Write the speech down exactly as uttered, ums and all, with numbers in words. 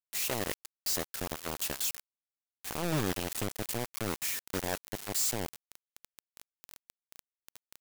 "Sherry," said Colonel Rochester, "how long do you think we can approach without being seen?"